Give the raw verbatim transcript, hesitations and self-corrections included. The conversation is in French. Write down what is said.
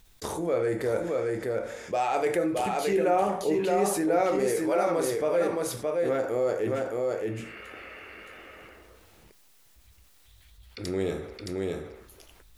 trouve avec euh, avec euh, bah avec un bah, truc avec qui est là, ok là, c'est là, okay, mais c'est voilà, là, moi c'est pareil, voilà, moi c'est pareil. Ouais, ouais, et ouais, du... ouais, et du... Oui, oui,